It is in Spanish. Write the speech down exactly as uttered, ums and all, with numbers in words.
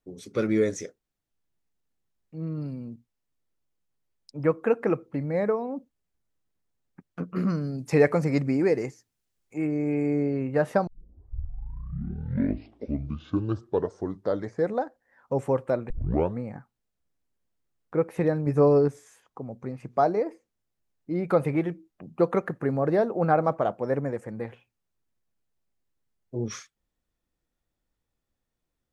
tu supervivencia? Mm, yo creo que lo primero sería conseguir víveres. Eh, ya sea condiciones para fortalecerla o fortalecer la mía. Creo que serían mis dos como principales. Y conseguir, yo creo que primordial, un arma para poderme defender. Uf.